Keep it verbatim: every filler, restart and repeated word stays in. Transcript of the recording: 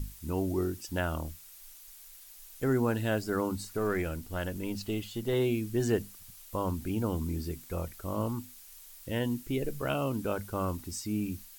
No words now. Everyone has their own story on Planet Mainstage today. Visit bombino music dot com and pieta brown dot com to see